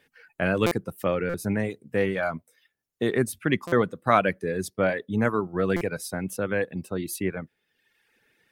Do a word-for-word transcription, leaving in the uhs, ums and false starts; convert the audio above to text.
and I look at the photos, and they they um, it, it's pretty clear what the product is, but you never really get a sense of it until you see it in